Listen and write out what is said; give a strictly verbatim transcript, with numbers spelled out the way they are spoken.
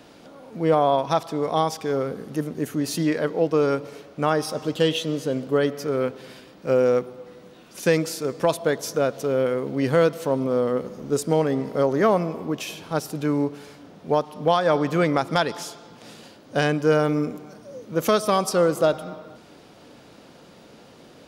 we are, have to ask, uh, given if we see all the nice applications and great uh, uh, things, uh, prospects that uh, we heard from uh, this morning early on, which has to do what, why are we doing mathematics? And um, the first answer is that